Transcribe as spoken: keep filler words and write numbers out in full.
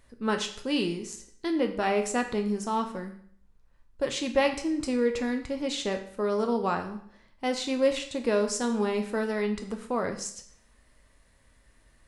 Much pleased, ended by accepting his offer. But she begged him to return to his ship for a little while, as she wished to go some way further into the forest.